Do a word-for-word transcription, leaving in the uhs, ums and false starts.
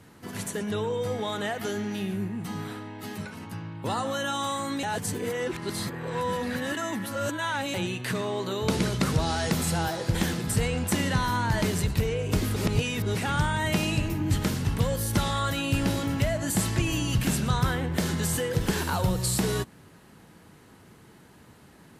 that no one ever knew. Why would on me I tip the tongue of the night? He called over quiet tight, with tainted eyes. He paid for me evil kind. Boast on he would never speak his mind. They said I watched the